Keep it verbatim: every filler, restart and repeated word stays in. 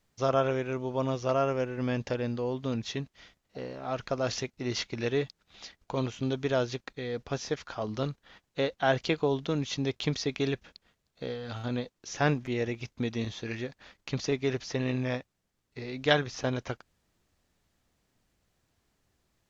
zarar verir, bu bana zarar verir mentalinde olduğun için e, arkadaşlık ilişkileri konusunda birazcık e, pasif kaldın. E, erkek olduğun için de kimse gelip e, hani sen bir yere gitmediğin sürece kimse gelip seninle e, gel biz seninle tak